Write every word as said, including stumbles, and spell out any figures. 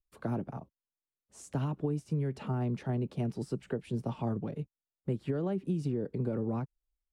forgot about. Stop wasting your time trying to cancel subscriptions the hard way. Make your life easier and go to rock